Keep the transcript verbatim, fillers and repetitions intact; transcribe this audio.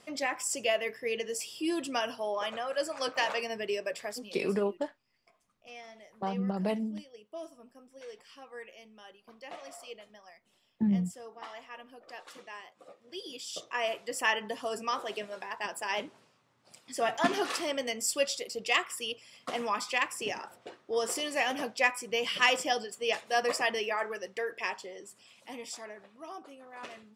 and Jax together created this huge mud hole. I know it doesn't look that big in the video, but trust me, it is huge. And they were completely, both of them completely covered in mud. You can definitely see it in Miller. Mm. And so while I had him hooked up to that leash, I decided to hose him off, like give him a bath outside. So I unhooked him and then switched it to Jaxie and washed Jaxie off. Well, as soon as I unhooked Jaxie, they hightailed it to the, the other side of the yard where the dirt patch is and just started romping around and